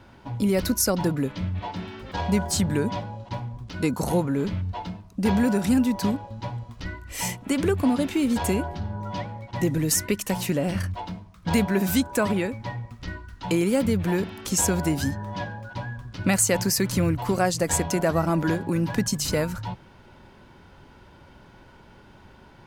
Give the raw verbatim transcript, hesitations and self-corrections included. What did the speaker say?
Il y a toutes sortes de bleus. Des petits bleus, des gros bleus, des bleus de rien du tout, des bleus qu'on aurait pu éviter, des bleus spectaculaires, des bleus victorieux, et il y a des bleus qui sauvent des vies. Merci à tous ceux qui ont eu le courage d'accepter d'avoir un bleu ou une petite fièvre